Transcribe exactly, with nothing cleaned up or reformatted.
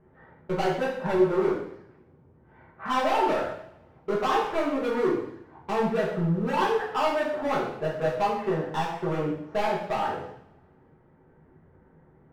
if I just tell you the roots. However, if I tell you the roots and just one other point that the function actually satisfies,